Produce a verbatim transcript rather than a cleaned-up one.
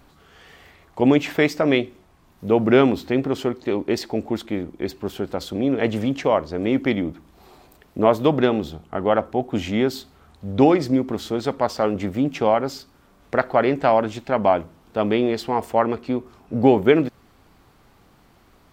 Como a gente fez também, dobramos, tem professor que tem, esse concurso que esse professor está assumindo é de vinte horas, é meio período. Nós dobramos, agora há poucos dias, dois mil professores já passaram de vinte horas para quarenta horas de trabalho. Também essa é uma forma que o, o governo